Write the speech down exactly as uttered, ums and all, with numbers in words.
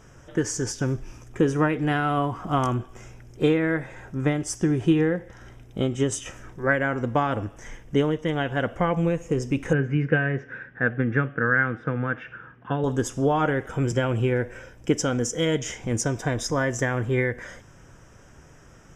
this system, because right now um, air vents through here and just right out of the bottom. The only thing I've had a problem with is because these guys have been jumping around so much, all of this water comes down here, gets on this edge, and sometimes slides down here.